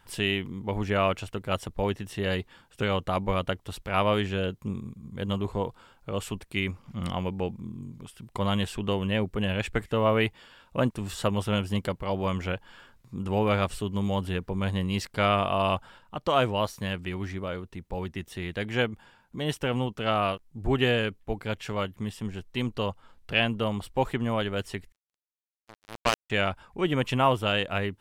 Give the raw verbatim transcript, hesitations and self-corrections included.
si bohužiaľ častokrát sa politici aj z ktorého tábora takto správali, že jednoducho rozsudky alebo konanie súdov neúplne rešpektovali. Len tu samozrejme vzniká problém, že dôvera v súdnu moc je pomerne nízka a, a to aj vlastne využívajú tí politici. Takže minister vnútra bude pokračovať, myslím, že týmto trendom spochybňovať veci, uvidíme, či naozaj aj